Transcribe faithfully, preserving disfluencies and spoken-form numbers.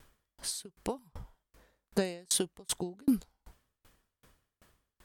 suppa. Det er suppe på skogen.